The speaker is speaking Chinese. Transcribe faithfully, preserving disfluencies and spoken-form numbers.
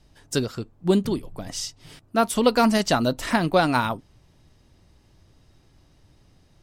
这个和温度有关系。那除了刚才讲的碳罐啊